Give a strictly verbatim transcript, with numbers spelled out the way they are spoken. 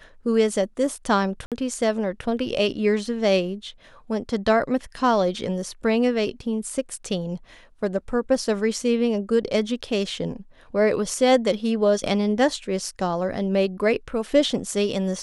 who is at this time twenty-seven or twenty-eight years of age, went to Dartmouth College in the spring of eighteen sixteen for the purpose of receiving a good education, where it was said that he was an industrious scholar and made great proficiency in the